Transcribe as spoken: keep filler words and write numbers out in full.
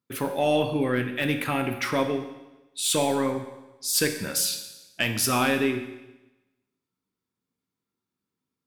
for all who are in any kind of trouble, sorrow, sickness, anxiety,